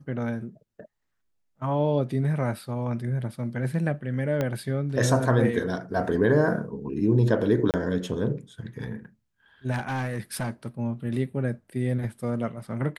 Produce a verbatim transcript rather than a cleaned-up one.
pero del... Oh, tienes razón, tienes razón, pero esa es la primera versión de Adam Exactamente, Driver. la, la primera y única película que han hecho de él. O sea que, La, ah, exacto, como película tienes toda la razón. Creo